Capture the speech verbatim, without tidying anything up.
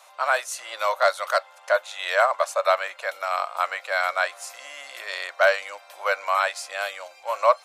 en Haïti dans l'occasion quatre juillet, ambassade américaine américaine en Haïti et ben un gouvernement haïtien une bonne note